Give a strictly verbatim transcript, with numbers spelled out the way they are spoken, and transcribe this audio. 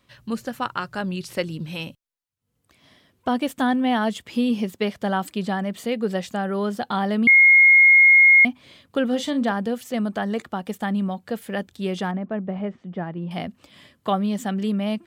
मुस्तफ़ा आका मीर सलीम हैं। पाकिस्तान में आज भी हिज़्ब इख्तिलाफ की जानिब से गुज़श्ता रोज़ आलमी कुलभूषण जाधव से मुतल्लिक़ पाकिस्तानी मौक़िफ़ रद्द किए जाने पर बहस जारी है। कौमी असम्बली में